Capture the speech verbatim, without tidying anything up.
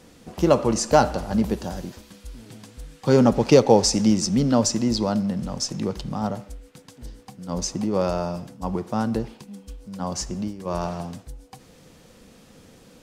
kila polisi kata anipe taarifa. Kwa hiyo napokea kwa O C Ds. Mimi nina O C Ds wanne, nina O C D wa Kimara, nina O C D wa Mabwepande, nina O C D wa